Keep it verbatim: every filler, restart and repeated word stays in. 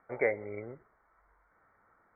给您。